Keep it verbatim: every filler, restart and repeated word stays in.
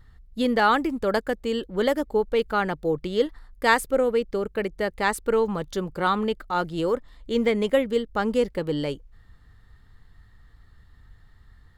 இந்த ஆண்டின் தொடக்கத்தில் உலகக் கோப்பைக்கான போட்டியில் காஸ்பரோவைத் தோற்கடித்த காஸ்பரோவ் மற்றும் கிராம்னிக் ஆகியோர் இந்த நிகழ்வில் பங்கேற்கவில்லை.